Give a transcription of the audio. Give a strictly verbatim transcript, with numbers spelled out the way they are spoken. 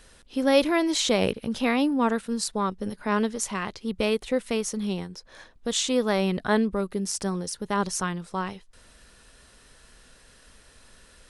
He laid her in the shade, and carrying water from the swamp in the crown of his hat, he bathed her face and hands, but she lay in unbroken stillness without a sign of life.